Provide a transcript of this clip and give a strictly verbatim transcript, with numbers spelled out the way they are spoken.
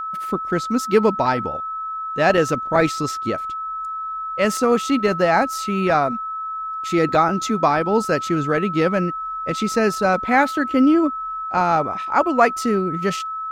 for Christmas, give a Bible. That is a priceless gift. And so she did that. She um, she had gotten two Bibles that she was ready to give, and, and she says, uh, Pastor, can you, uh, I would like to just